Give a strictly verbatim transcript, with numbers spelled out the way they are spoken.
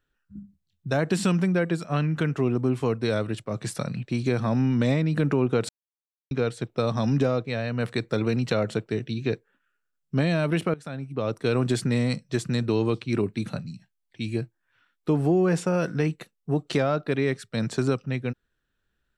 That is something that is uncontrollable for the average Pakistani. ठीक है, हम मैं नहीं कंट्रोल कर कर सकता, हम जाके आई एम एफ के तलवे नहीं चाट सकते. ठीक है, मैं एवरेज पाकिस्तानी की बात कर रहा हूँ जिसने जिसने दो वक्त की रोटी खानी है. ठीक है, तो वो ऐसा लाइक वो क्या करे एक्सपेंसेस अपने